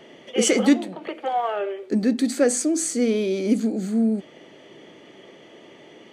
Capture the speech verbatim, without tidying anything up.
Et c'est de, complètement... Euh... De toute façon, c'est... Vous... vous...